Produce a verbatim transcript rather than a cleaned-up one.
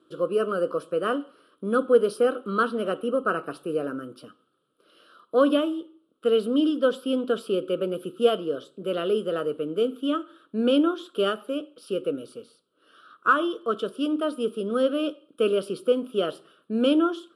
El gobierno de Cospedal no puede ser más negativo para Castilla-La Mancha. Hoy hay tres mil doscientos siete beneficiarios de la ley de la dependencia, menos que hace siete meses. Hay ochocientas diecinueve teleasistencias menos